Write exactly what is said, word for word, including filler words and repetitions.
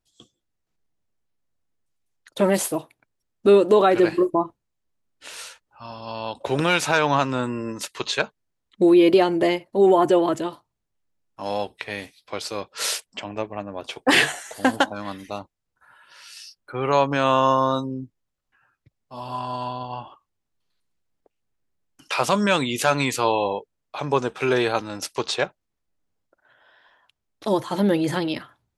정했어. 너, 너가 이제 그래. 물어봐. 어, 공을 사용하는 스포츠야? 오, 예리한데. 오, 맞아, 맞아. 어, 오케이. 벌써 정답을 하나 맞췄고, 공을 사용한다. 그러면, 어, 다섯 명 이상이서 한 번에 플레이하는 스포츠야? 어, 다섯 명 이상이야.